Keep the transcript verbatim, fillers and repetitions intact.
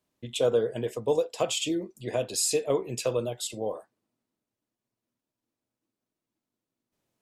each other, and if a bullet touched you, you had to sit out until the next war.